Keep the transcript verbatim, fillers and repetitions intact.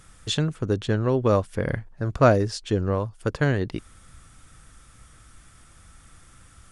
For the general welfare implies general fraternity.